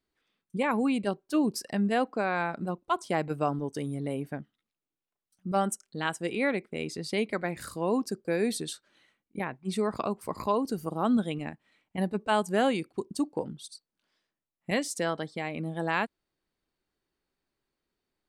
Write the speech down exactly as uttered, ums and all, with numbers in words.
ja, hoe je dat doet en welke, welk pad jij bewandelt in je leven. Want laten we eerlijk wezen, zeker bij grote keuzes, ja, die zorgen ook voor grote veranderingen. En het bepaalt wel je toekomst. Hè, stel dat jij in een relatie